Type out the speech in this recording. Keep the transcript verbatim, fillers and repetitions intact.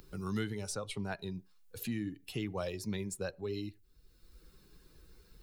And removing ourselves from that in a few key ways means that we